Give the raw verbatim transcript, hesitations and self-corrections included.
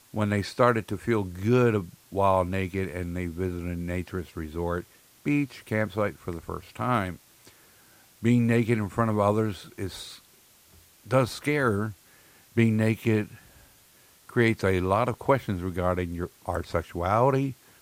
when they started to feel good while naked and they visited a naturist resort, beach, campsite for the first time. Being naked in front of others is does scare. Being naked creates a lot of questions regarding your our sexuality,